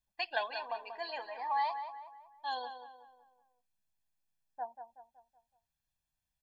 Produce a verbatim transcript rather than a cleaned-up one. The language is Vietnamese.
Tiết lộ gì mà bị cứ liều đấy thôi. Ừ.